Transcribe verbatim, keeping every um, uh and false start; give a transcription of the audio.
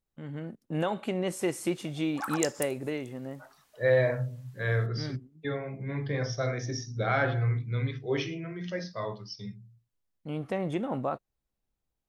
Uhum. Não que necessite de ir até a igreja, né? É, é, eu, sinto Uhum. que eu não tenho essa necessidade, não, não me, hoje não me faz falta, assim. Entendi, não,